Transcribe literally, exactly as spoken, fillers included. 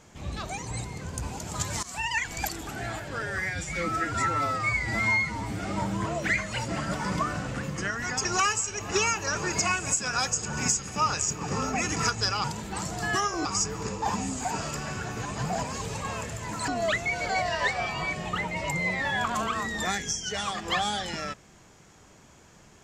The operator has no control. There we go. It lasted again. Every time it's that extra piece of fuzz. We had to cut that off. Boom! Nice job, Ryan.